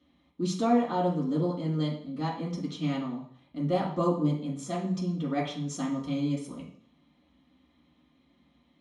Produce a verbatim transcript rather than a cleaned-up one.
We started out of the little inlet and got into the channel, and that boat went in seventeen directions simultaneously.